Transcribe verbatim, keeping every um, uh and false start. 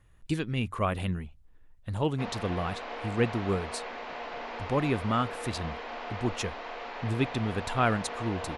"Give it me," cried Henry, and holding it to the light, he read the words: "The body of Mark Fitton, the butcher, the victim of a tyrant's cruelty,